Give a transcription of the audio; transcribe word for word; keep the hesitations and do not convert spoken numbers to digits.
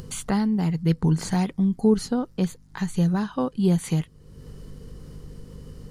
estándar de pulsar un cursor es hacia abajo y hacia arriba.